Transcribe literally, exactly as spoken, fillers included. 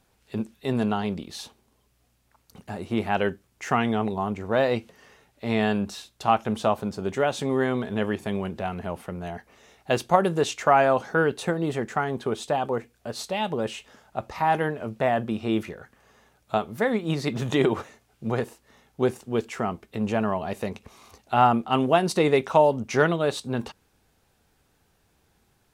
in, in the nineties. Uh, he had her trying on lingerie and talked himself into the dressing room, and everything went downhill from there. As part of this trial, her attorneys are trying to establish, establish a pattern of bad behavior. Uh, very easy to do with, with, with Trump in general, I think. Um, on Wednesday, they called journalist Nat-